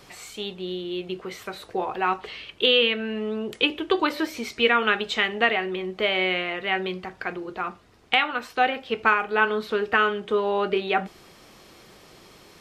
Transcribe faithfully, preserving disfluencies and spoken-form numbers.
Di, di questa scuola e, e tutto questo si ispira a una vicenda realmente, realmente accaduta. È una storia che parla non soltanto degli abusi